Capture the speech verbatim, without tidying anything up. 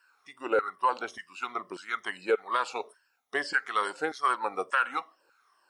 y la eventual destitución del presidente Guillermo Lasso, pese a que la defensa del mandatario